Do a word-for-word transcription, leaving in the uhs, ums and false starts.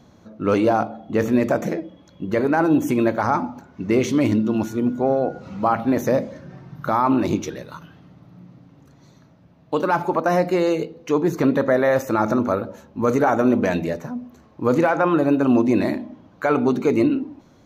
लोहिया जैसे नेता थे। जगदानंद सिंह ने कहा, देश में हिंदू मुस्लिम को बांटने से काम नहीं चलेगा। उतना आपको पता है कि चौबीस घंटे पहले सनातन पर वज़ीर आज़म ने बयान दिया था। वज़ीर आज़म नरेंद्र मोदी ने कल बुध के दिन